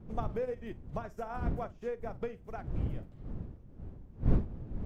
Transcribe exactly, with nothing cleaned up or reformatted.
Mameire, mas a água chega bem fraquinha.